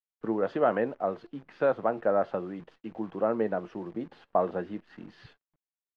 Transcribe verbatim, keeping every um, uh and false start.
Progressivament, els hikses van quedar seduïts i culturalment absorbits pels egipcis.